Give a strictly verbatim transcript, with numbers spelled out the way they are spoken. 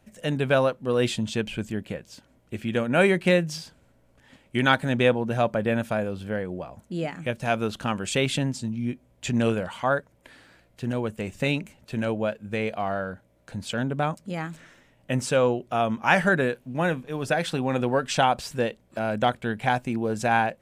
and develop relationships with your kids. If you don't know your kids, you're not going to be able to help identify those very well. Yeah. You have to have those conversations and you to know their heart, to know what they think, to know what they are concerned about. Yeah. And so um, I heard it, one of, it was actually one of the workshops that uh, Doctor Kathy was at